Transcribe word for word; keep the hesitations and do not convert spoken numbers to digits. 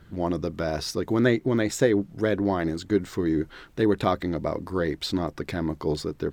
one of the best. Like when they when they say red wine is good for you, they were talking about grapes, not the chemicals that they're